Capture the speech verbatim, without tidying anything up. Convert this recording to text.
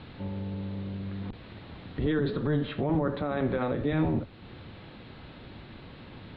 Here is the bridge one more time down again.